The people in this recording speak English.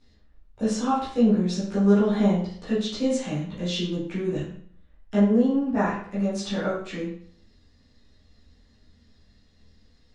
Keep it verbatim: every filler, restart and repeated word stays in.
The soft fingers of the little hand touched his hand as she withdrew them, and leaning back against her oak tree,